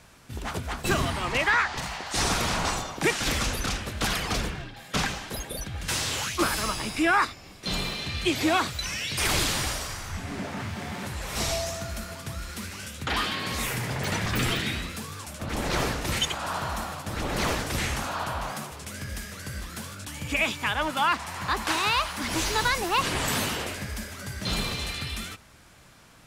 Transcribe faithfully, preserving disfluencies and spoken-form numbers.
这倒霉蛋！马达马一 P 二，一 P 二。 頼むぞ。オッケー、私の番ね。